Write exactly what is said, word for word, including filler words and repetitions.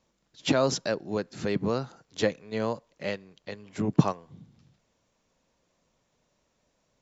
Charles Edward Faber, Jack Neo and Andrew Phang